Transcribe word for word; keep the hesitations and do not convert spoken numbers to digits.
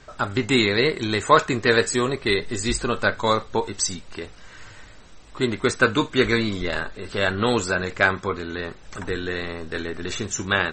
a vedere le forti interazioni che esistono tra corpo e psiche. Quindi questa doppia griglia che è annosa nel campo delle, delle, delle, delle scienze umane,